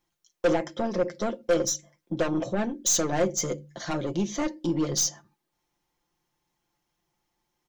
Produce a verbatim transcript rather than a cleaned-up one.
El actual rector es don Juan Solaeche Jaureguizar y Bielsa.